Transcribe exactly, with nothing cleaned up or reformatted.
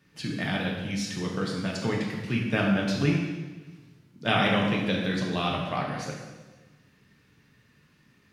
to add a piece to a person that's going to complete them mentally, I don't think that there's a lot of progress there.